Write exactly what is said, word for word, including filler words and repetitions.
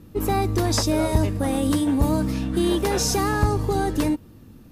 再多些回应我一个小火点。